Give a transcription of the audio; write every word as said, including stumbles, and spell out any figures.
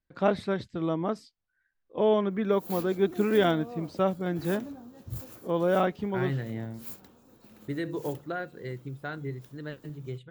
karşılaştırılamaz. O onu bir lokmada götürür yani timsah bence. Olaya hakim olur. Aynen ya. Bir de bu oklar e, timsahın derisini bence geçmez.